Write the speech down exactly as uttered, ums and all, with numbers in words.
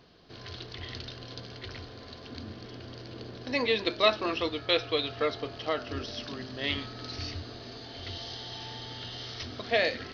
I think using the blast run shall be the best way to transport Tartarus remains. Okay.